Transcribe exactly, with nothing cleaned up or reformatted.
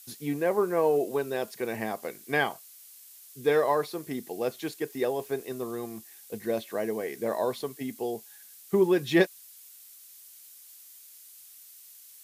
You never know when that's going to happen. Now, there are some people, let's just get the elephant in the room addressed right away. There are some people who legit